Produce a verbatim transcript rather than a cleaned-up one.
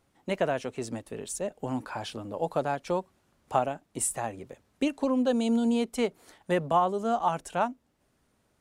Ne kadar çok hizmet verirse onun karşılığında o kadar çok para ister gibi. Bir kurumda memnuniyeti ve bağlılığı artıran